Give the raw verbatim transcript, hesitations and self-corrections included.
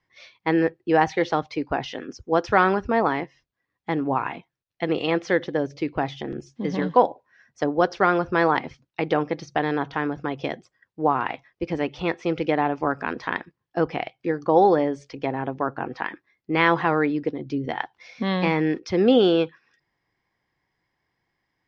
And you ask yourself two questions. What's wrong with my life and why? And the answer to those two questions mm-hmm. is your goal. So what's wrong with my life? I don't get to spend enough time with my kids. Why? Because I can't seem to get out of work on time. Okay, your goal is to get out of work on time. Now, how are you going to do that? Mm. And to me,